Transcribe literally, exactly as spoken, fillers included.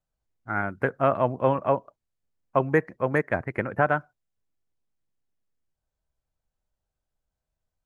À, tức, ờ, ông, ông ông ông biết ông biết cả thiết kế nội thất á?